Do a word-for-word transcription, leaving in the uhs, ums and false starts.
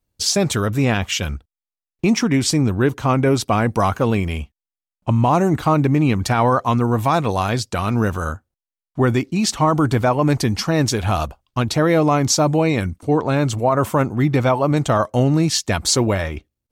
center of the action. Introducing the Riv Condos by Broccolini, a modern condominium tower on the revitalized Don River, where the East Harbor Development and Transit Hub, Ontario Line Subway, and Portland's waterfront redevelopment are only steps away.